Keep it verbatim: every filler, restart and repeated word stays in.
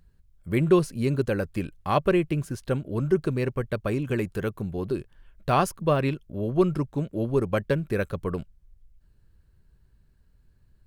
Windows இயங்குதளத்தில் operating system ஒன்றுக்கு மேற்பட்ட பைல்களைத் திறக்கும்போது டாஸ்க்பாரில் ஒவ்வொன்றுக்கும் ஒவ்வொரு பட்டன் திறக்கப்படும்.